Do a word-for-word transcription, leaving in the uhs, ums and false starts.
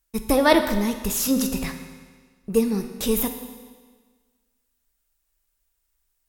絶対悪くないって信じてた。でも警察